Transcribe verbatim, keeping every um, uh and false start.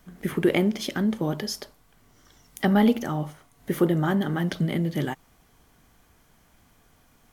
bevor du endlich antwortest. Emma legt auf, bevor der Mann am anderen Ende der Leitung